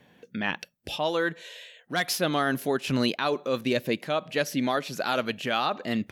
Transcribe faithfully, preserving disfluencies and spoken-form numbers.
Matt Pollard. Wrexham are unfortunately out of the F A Cup. Jesse Marsch is out of a job, and